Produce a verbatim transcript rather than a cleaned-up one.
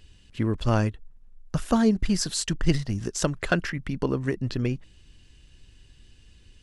He replied, "A fine piece of stupidity that some country people have written to me.